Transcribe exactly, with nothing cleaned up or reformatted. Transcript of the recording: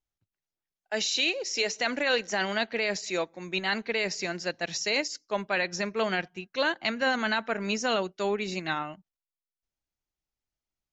Així, si estem realitzant una creació combinant creacions de tercers, com per exemple un article, hem de demanar permís a l'autor original.